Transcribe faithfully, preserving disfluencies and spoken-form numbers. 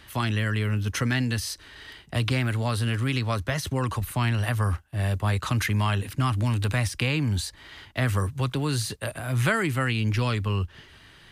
final earlier, and the tremendous uh, game it was, and it really was best World Cup final ever uh, by a country mile, if not one of the best games ever. But there was a very, very enjoyable